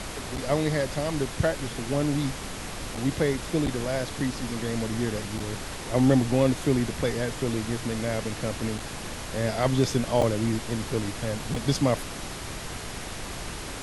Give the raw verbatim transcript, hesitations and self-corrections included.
we only had time to practice for one week. And we played Philly the last preseason game of the year that year. I remember going to Philly to play at Philly against McNabb and company. And I was just in awe that we in Philly. And this is my